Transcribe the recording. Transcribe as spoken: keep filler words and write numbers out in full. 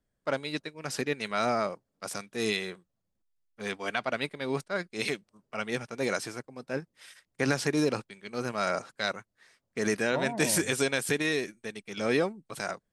Para mí yo tengo una serie animada bastante eh, buena para mí que me gusta, que para mí es bastante graciosa como tal, que es la serie de los pingüinos de Madagascar, que literalmente es, Oh, es una serie de Nickelodeon, o sea,